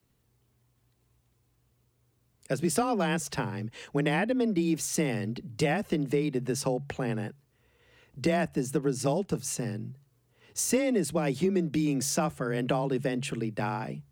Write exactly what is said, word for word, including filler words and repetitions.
As we saw last time, when Adam and Eve sinned, death invaded this whole planet. Death is the result of sin. Sin is why human beings suffer and all eventually die.